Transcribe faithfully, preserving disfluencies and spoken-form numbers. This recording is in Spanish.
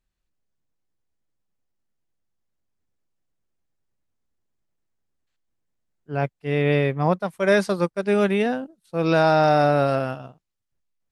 Las que me gustan fuera de esas dos categorías son las